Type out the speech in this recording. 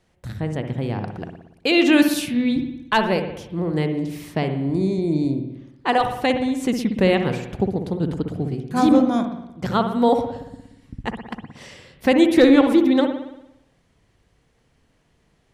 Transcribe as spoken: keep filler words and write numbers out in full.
très agréable. Et je suis avec mon amie Fanny. Alors Fanny, c'est super, je suis trop contente de te retrouver. Gravement. Gravement. Fanny, tu as eu envie d'une...